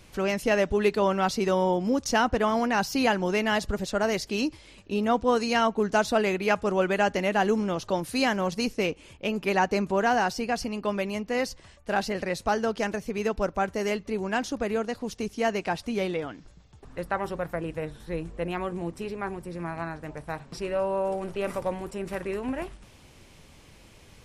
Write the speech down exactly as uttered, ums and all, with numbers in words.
afluencia de público no ha sido mucha, pero aún así Almudena es profesora de esquí y no podía ocultar su alegría por volver a tener alumnos. Confía, nos dice, en que la temporada siga sin inconvenientes tras el respaldo que han recibido por parte del Tribunal Superior de Justicia de Castilla y León. Estamos súper felices, sí. Teníamos muchísimas, muchísimas ganas de empezar. Ha sido un tiempo con mucha incertidumbre.